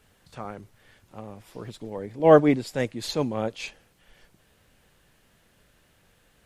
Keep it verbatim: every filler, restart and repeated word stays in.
time uh, for his glory. Lord, we just thank you so much